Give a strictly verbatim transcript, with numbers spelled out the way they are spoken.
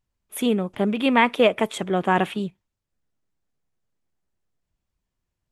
سينو كان بيجي معاكي كاتشب لو تعرفيه.